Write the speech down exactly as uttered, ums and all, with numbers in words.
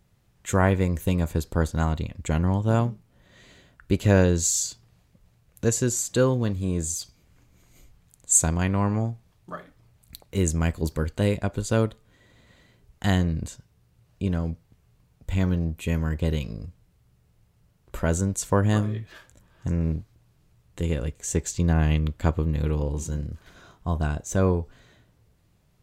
driving thing of his personality in general, though, because this is still when he's semi-normal. Right. Is Michael's birthday episode. And, you know, Pam and Jim are getting presents for him. Right. And they get like sixty-nine cup of noodles and all that. So